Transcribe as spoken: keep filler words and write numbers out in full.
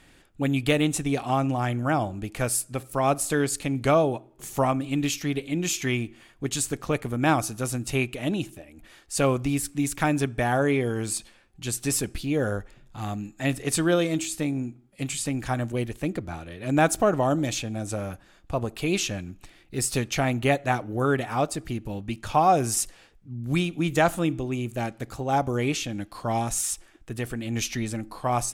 when you get into the online realm, because the fraudsters can go from industry to industry with just the click of a mouse. It doesn't take anything. So these these kinds of barriers just disappear. Um, and it's a really interesting interesting kind of way to think about it. And that's part of our mission as a publication, is to try and get that word out to people, because we we definitely believe that the collaboration across the different industries and across